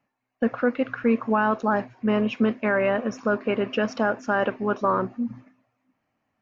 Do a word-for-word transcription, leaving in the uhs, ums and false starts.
The Crooked Creek Wildlife Management Area is located just outside of Woodlawn.